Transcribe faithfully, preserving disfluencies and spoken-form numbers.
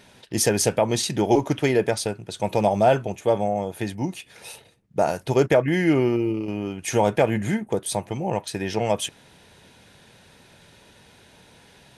Et ça, ça permet aussi de recôtoyer la personne. Parce qu'en temps normal, bon, tu vois, avant euh, Facebook, bah, t'aurais perdu, euh, tu l'aurais perdu de vue, quoi, tout simplement, alors que c'est des gens absolument